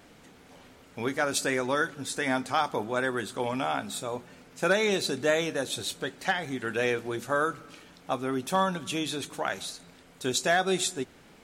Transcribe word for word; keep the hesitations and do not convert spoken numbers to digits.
And we got to stay alert and stay on top of whatever is going on. So today is a day that's a spectacular day, as we've heard, of the return of Jesus Christ to establish the